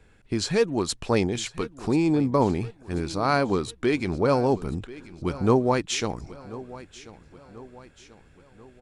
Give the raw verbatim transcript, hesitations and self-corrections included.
His head was plainish but clean and bony, and his eye was big and well opened, with no white showing.